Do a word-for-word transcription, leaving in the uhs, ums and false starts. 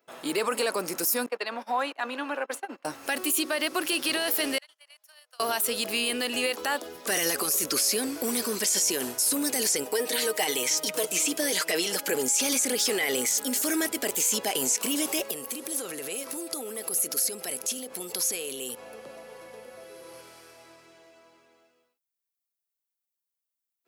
Iré porque la Constitución que tenemos hoy a mí no me representa. Participaré porque quiero defender el derecho de todos a seguir viviendo en libertad. Para la Constitución, una conversación. Súmate a los encuentros locales y participa de los cabildos provinciales y regionales. Infórmate, participa e inscríbete en doble u doble u doble u punto una constitución para chile punto c l.